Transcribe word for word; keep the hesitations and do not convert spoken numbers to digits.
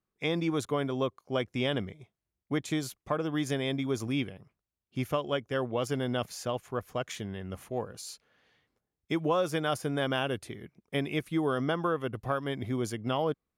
Andy was going to look like the enemy, which is part of the reason Andy was leaving. He felt like there wasn't enough self-reflection in the force. It was an us and them attitude, and if you were a member of a department who was acknowledged